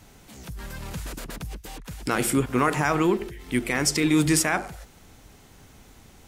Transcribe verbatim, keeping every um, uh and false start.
Now if you do not have root, you can still use this app.